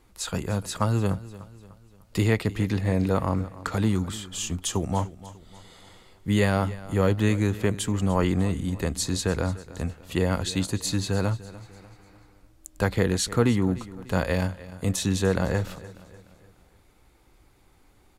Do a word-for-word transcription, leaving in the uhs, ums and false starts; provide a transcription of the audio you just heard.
treogtredive. Det her kapitel handler om Kali Yugas symptomer. Vi er i øjeblikket fem tusind år inde i den tidsalder, den fjerde og sidste tidsalder, der kaldes Kali Yuga, der er en tidsalder af